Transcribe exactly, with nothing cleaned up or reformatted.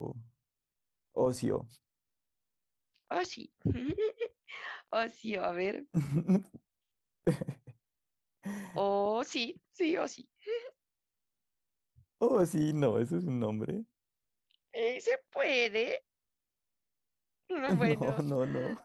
Ocio. Oh, sí. Oh, sí, a ver. Oh, sí, sí, oh, sí. Oh, sí, no, eso es un nombre. Eh, ¿se puede? No, No, bueno, no, no.